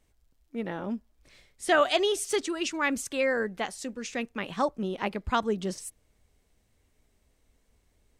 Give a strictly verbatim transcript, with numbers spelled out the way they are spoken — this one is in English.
you know. So any situation where I'm scared that super strength might help me, I could probably just